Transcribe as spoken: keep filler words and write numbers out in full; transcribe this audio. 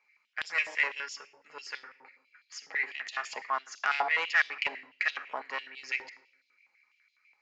I was going to say those, those are some pretty fantastic ones. Um, anytime we can kind of blend in music